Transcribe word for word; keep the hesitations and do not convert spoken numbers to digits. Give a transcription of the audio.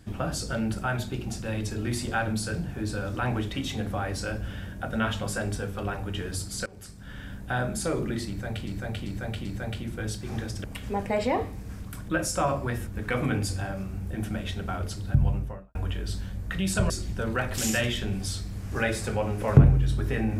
Plus, and I'm speaking today to Lucy Adamson, who's a language teaching advisor at the National Centre for Languages, C I L T. Um, so, Lucy, thank you, thank you, thank you, thank you for speaking to us today. My pleasure. Let's start with the government's um, information about uh, modern foreign languages. Could you summarise the recommendations related to modern foreign languages within